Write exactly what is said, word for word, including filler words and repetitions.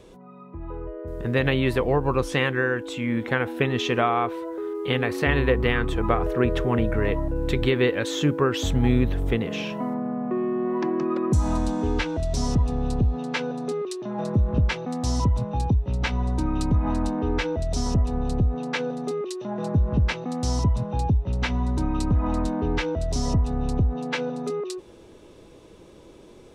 And then I used the orbital sander to kind of finish it off, and I sanded it down to about three twenty grit to give it a super smooth finish.